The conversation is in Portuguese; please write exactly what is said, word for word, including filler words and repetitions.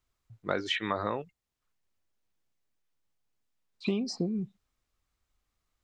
Mais o chimarrão. Sim, sim.